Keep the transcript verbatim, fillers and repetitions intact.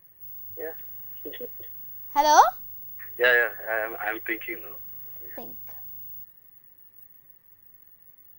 Yeah. Hello? Yeah, yeah, I'm, I'm thinking now. Think.